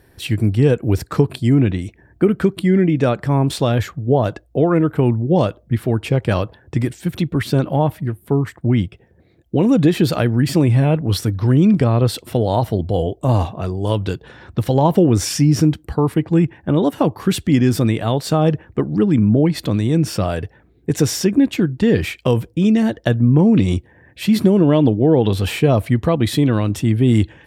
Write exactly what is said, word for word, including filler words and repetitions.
you can get with Cook Unity. Go to cookunity.com slash what or enter code WHAT before checkout to get fifty percent off your first week. One of the dishes I recently had was the Green Goddess Falafel Bowl. Oh, I loved it. The falafel was seasoned perfectly, and I love how crispy it is on the outside, but really moist on the inside. It's a signature dish of Einat Admony. She's known around the world as a chef. You've probably seen her on T V.